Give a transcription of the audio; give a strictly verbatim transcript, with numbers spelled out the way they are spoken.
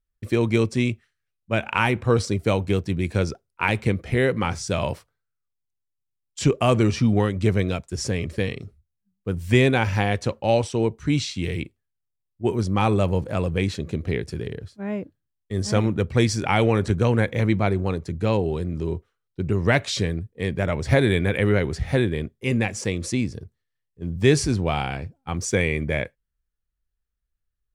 feel guilty, but I personally felt guilty because I compared myself to others who weren't giving up the same thing. But then I had to also appreciate what was my level of elevation compared to theirs. Right. And some right. of the places I wanted to go, not everybody wanted to go, and the the direction that I was headed in, not everybody was headed in in that same season. And this is why I'm saying that